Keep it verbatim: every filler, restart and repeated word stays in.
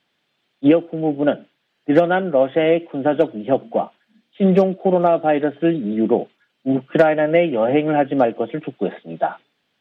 이어 국무부는 늘어난 러시아의 군사적 위협과 신종 코로나 바이러스를 이유로 우크라이나 내 여행을 하지 말 것을 촉구했습니다.